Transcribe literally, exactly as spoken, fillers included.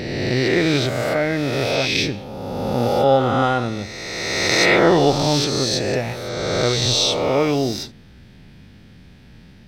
All man and the terrible hunter of death, we have spoiled